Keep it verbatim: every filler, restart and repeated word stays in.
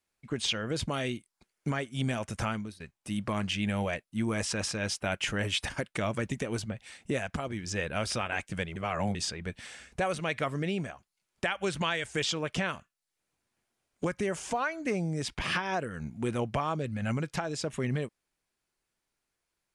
Secret Service. My my email at the time was at dbongino at u s s s dot treasury dot gov. I think that was my, yeah, probably was it. I was not active anymore, obviously, but that was my government email. That was my official account. What they're finding, this pattern with Obama admin, I'm going to tie this up for you in a minute.